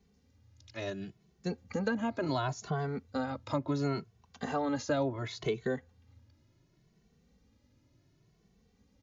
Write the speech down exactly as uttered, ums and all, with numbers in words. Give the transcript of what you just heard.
And didn't, didn't that happen last time uh, Punk was in Hell in a Cell versus Taker?